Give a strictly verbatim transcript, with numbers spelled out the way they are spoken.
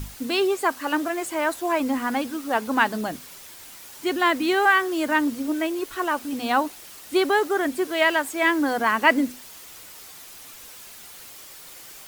बे हिसाब खालामग्रानि सायाव सहायनो हानाय गोहोआ गोमादोंमोन, जेब्ला बियो आंनि रां दिहुन्नायनि फाला फैनायाव जेबो गोरोन्थि गैयालासे आंनो रागा दिन्थि